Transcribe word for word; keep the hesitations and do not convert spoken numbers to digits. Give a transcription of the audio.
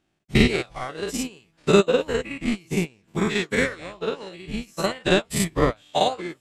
They are the team, the Little League team, which is very young Little League. He signed up to brush all your